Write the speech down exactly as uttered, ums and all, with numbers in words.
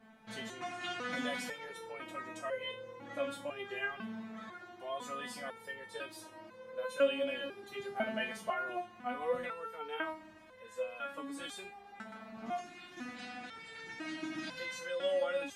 Index fingers pointing towards your target, thumbs pointing down, balls releasing off the fingertips. That's really going to teach them how to make a spiral. Right, what we're going to work on now is uh, foot position. Um, it should be a little wider than